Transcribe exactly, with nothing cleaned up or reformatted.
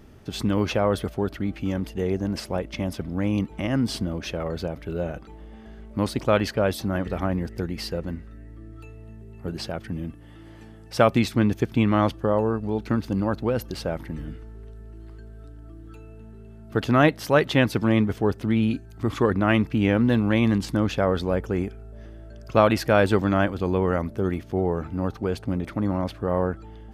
The snow showers before three p m today, then a slight chance of rain and snow showers after that. Mostly cloudy skies tonight with a high near thirty-seven, or this afternoon. Southeast wind to fifteen miles per hour will turn to the northwest this afternoon. For tonight, slight chance of rain before three, before nine p m, then rain and snow showers likely. Cloudy skies overnight with a low around thirty-four. Northwest wind to twenty miles per hour.